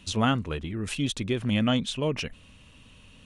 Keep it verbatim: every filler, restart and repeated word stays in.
His landlady refused to give me a night's lodging.